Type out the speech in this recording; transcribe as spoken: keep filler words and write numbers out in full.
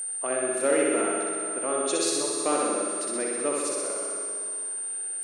I am very bad, but I'm just not bad enough to make love to her.